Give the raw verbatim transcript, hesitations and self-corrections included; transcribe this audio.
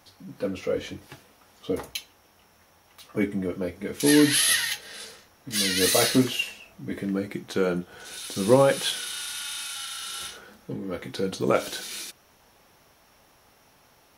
demonstration. So we can go, make it go forwards, we can make it go backwards, we can make it turn to the right, and we make it turn to the left.